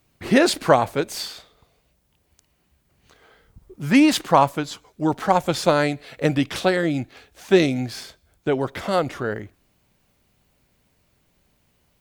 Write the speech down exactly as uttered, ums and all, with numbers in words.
his prophets, these prophets were prophesying and declaring things that were contrary